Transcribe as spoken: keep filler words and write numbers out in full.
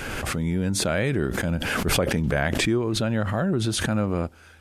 offering you insight or kind of reflecting back to you what was on your heart? Or was this kind of a